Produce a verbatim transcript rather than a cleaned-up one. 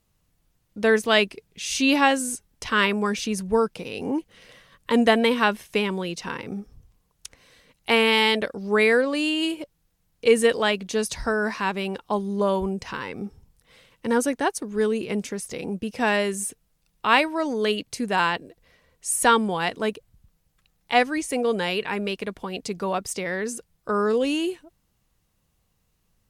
there's like, she has time where she's working, and then they have family time. And rarely is it like just her having alone time. And I was like, that's really interesting, because I relate to that somewhat. Like, every single night I make it a point to go upstairs early